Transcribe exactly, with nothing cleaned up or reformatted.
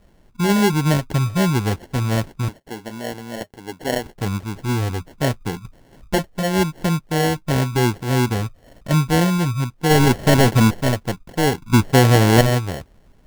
Mary did not come home with us from Westminster the morning after the Gladstones as we had expected, but followed some four or five days later, and Brandon had fairly settled himself at port before her arrival.